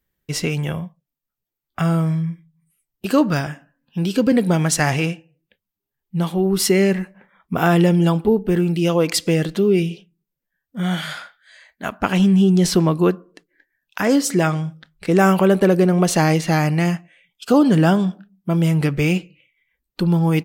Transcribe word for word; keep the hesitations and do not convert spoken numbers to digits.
sa inyo. Um, ikaw ba? Hindi ka ba nagmamasahe? Naku, sir. Maalam lang po pero hindi ako eksperto eh. Ah, napakahinhi niya sumagot. Ayos lang. Kailangan ko lang talaga ng masahe sana. Ikaw na lang, mamayang gabi. Tumango